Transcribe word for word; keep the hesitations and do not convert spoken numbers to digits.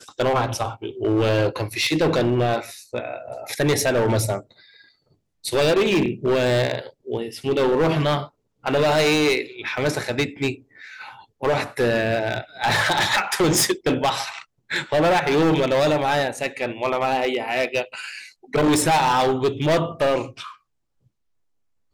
كنت انا واحد صاحبي، وكان في الشتاء، وكان في في ثانيه ثانوي مثلا، صغيرين و... واسمه ده، ورحنا. انا بقى ايه، الحماسه خدتني ورحت آه، قعدت ونزلت البحر. وانا رايح يوم، انا ولا معايا سكن ولا معايا اي حاجه، والجو ساقعه وبتمطر.